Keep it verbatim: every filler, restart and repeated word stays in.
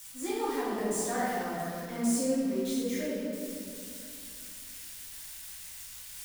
Zingle had a good start, however, and soon reached the tree.